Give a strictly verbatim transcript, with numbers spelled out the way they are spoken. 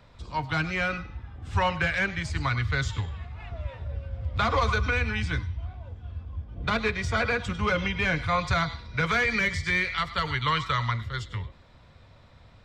of Ghanaians from the N D C manifesto. That was the main reason that they decided to do a media encounter the very next day after we launched our manifesto.